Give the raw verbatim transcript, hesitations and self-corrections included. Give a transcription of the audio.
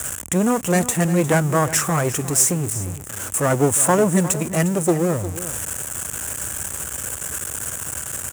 Do not let Henry Dunbar try to deceive me, for I will follow him to the end of the world.